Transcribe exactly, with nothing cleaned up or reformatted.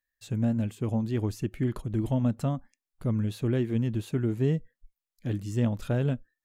Semaine, elles se rendirent au sépulcre de grand matin, comme le soleil venait de se lever. Elles disaient entre elles,